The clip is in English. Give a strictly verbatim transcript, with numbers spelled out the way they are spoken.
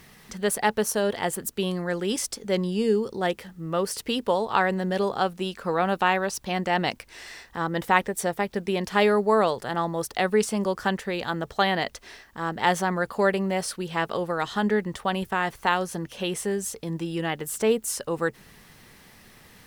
to this episode as it's being released, then you, like most people, are in the middle of the coronavirus pandemic. Um, in fact, it's affected the entire world and almost every single country on the planet. Um, as I'm recording this, we have over one hundred twenty-five thousand cases in the United States, over